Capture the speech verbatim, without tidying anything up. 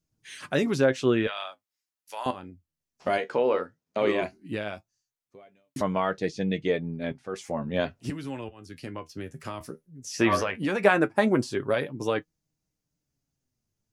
I think it was actually uh, Vaughn. Right, Kohler. Oh, who, yeah. Yeah. Who I know from Arte Syndicate and, and First Form, yeah. He was one of the ones who came up to me at the conference. So he was like, you're the guy in the penguin suit, right? I was like,